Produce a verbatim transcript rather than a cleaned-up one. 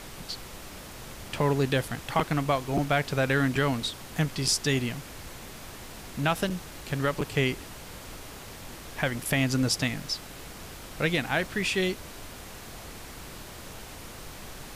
It's totally different. Talking about going back to that Aaron Jones empty stadium. Nothing can replicate having fans in the stands. But again, I appreciate